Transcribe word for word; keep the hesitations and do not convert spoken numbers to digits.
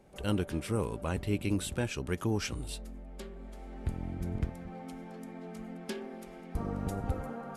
under control by taking special precautions.